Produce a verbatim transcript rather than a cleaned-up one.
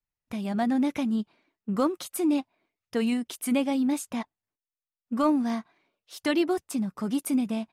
った山の中にゴンキツネというキツネがいました。ゴンは一人ぼっちの子ギツネで、